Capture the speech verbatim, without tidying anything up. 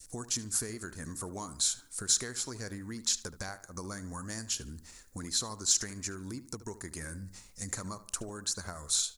Fortune favored him for once, for scarcely had he reached the back of the Langmore mansion when he saw the stranger leap the brook again and come up towards the house.